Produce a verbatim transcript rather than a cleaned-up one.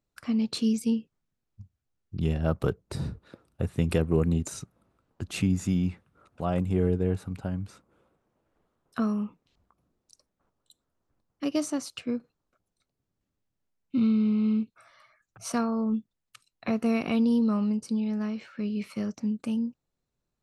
Kind of cheesy. Yeah, but I think everyone needs a cheesy line here or there sometimes. Oh, I guess that's true. Mm, so, are there any moments in your life where you failed something?